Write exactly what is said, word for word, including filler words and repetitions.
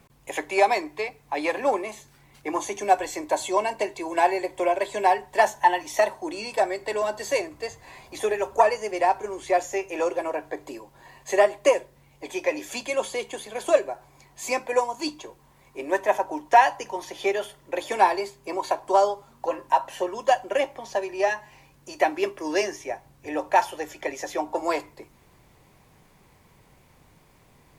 Efectivamente, ayer lunes hemos hecho una presentación ante el Tribunal Electoral Regional tras analizar jurídicamente los antecedentes y sobre los cuales deberá pronunciarse el órgano respectivo. Será el T E R el que califique los hechos y resuelva. Siempre lo hemos dicho. En nuestra facultad de consejeros regionales hemos actuado con absoluta responsabilidad y también prudencia en los casos de fiscalización como este.